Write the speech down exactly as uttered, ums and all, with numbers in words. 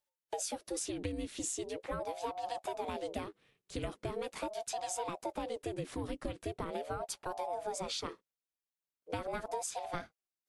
Surtout s'ils bénéficient du plan de viabilité de la Liga, qui leur permettrait d'utiliser la totalité des fonds récoltés par les ventes pour de nouveaux achats. Bernardo Silva.